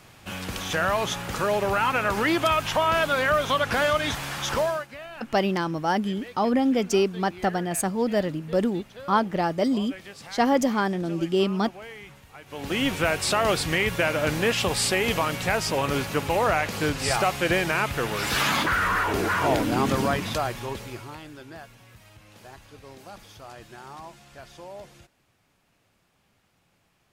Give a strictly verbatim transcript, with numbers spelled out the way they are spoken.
Saros curled around and a rebound try and the Arizona Coyotes score again. ಪರಿಣಾಮವಾಗಿ ಔರಂಗಜೇಬ್ ಮತ್ತವನ ಸಹೋದರರಿಬ್ಬರು ಆಗ್ರಾದಲ್ಲಿ ಶಹಜಹಾನನೊಂದಿಗೆ ಮತ್ I believe that Saros made that initial save on Kessel and it was Dvorak to yeah. stuff it in afterwards. Oh, down the right side goes behind the net. Back to the left side now. Kessel